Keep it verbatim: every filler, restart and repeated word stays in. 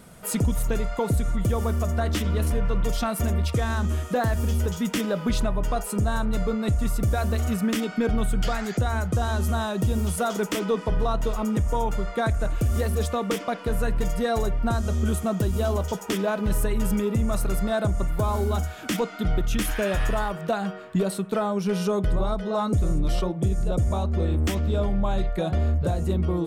Секут стариков с их хуёвой подачей. Если дадут шанс новичкам, да, я представитель обычного пацана. Мне бы найти себя, да изменить мир, но судьба не та. Да, знаю, динозавры пройдут по блату, а мне похуй как-то. Я здесь, чтобы показать, как делать надо. Плюс надоело, популярность соизмерима с размером подвала. Вот тебе чистая правда. Я с утра уже сжег два бланта, нашел бит для батла, и вот я у майка. Да, день был